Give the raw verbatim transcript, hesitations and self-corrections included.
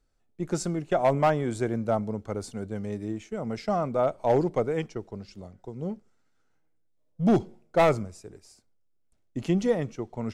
Bir kısım ülke Almanya üzerinden bunun parasını ödemeye değişiyor ama şu anda Avrupa'da en çok konuşulan konu bu. Gaz meselesi. İkinci en çok konuşulan